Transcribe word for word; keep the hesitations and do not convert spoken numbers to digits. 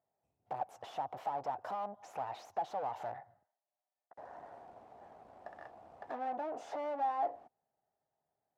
That's shopify.com slash special offer. And I don't share that